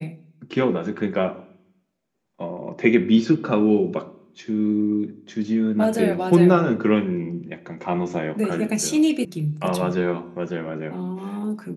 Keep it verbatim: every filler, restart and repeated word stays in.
기억나세요? 그러니까 어 되게 미숙하고 막 주 주지훈한테 맞아요, 맞아요. 혼나는 그런 약간 간호사 네, 약간 역할이었어요. 신입 느낌. 아 그쵸? 맞아요. 맞아요, 맞아요. 아 그